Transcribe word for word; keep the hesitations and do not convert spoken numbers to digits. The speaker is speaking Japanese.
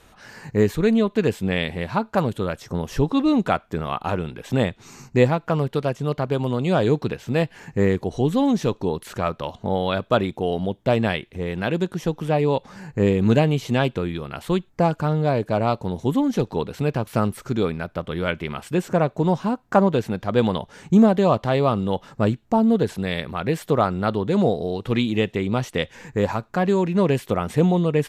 えー、それによってですね、ハッカの人たち、この食文化っていうのはあるんですね。で、ハッカの人たちの食べ物にはよくですね、えー、こう保存食を使うと、やっぱりこうもったいない、えー、なるべく食材を、えー、無駄にしないというような、そういった考えから、この保存食をですね、たくさん作るようになったと言われています。ですから、このハッカのですね、食べ物、今では台湾の、まあ、一般のですね、まあ、レストランなどでも取り入れていまして、えー、ハッカ料理のレストラン、専門のレス